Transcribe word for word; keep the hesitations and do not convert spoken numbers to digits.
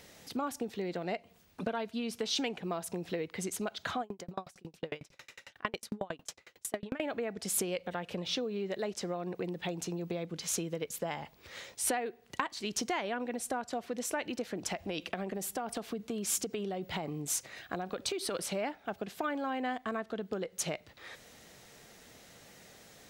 masking fluid on it, but I've used the Schmincke masking fluid because it's a much kinder masking fluid, and it's white. So you may not be able to see it, but I can assure you that later on in the painting you'll be able to see that it's there. So actually today I'm going to start off with a slightly different technique, and I'm going to start off with these Stabilo pens. And I've got two sorts here. I've got a fine liner and I've got a bullet tip.